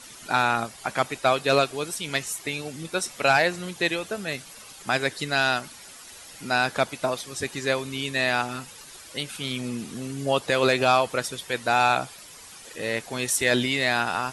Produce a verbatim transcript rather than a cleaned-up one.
a, a capital de Alagoas, assim, mas tem muitas praias no interior também. Mas aqui na, na capital, se você quiser unir, né, a, enfim, um, um hotel legal para se hospedar, é, conhecer ali, né, a,